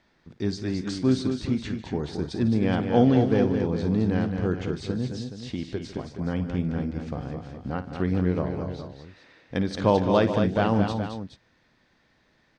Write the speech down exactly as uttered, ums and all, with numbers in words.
is the exclusive teacher course that's in the app, only available as an in-app purchase, and it's cheap. It's like nineteen ninety-five, not three hundred dollars, and it's called Life in Balance.